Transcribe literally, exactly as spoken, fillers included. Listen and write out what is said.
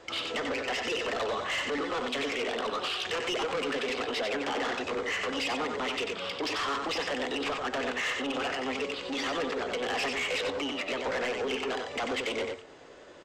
yang boleh tasbih kepada Allah, berlumba mencari keridaan Allah. Tapi apa juga jenis manusia yang tak ada hati pun pergi saman masjid, usaha usahakan nak infak atau nak menyuarakan masjid, disaman pula dengan alasan S O P yang orang lain boleh pula double standard.